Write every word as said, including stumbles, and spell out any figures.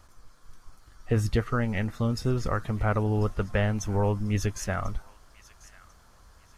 His differing influences are compatible with the band's world music sound.